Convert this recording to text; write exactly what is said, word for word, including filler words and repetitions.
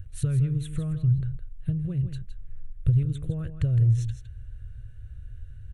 So he was frightened and went, but he was quite dazed.